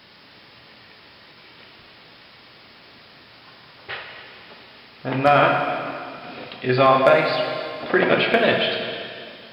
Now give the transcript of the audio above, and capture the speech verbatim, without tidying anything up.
And that is our base pretty much finished.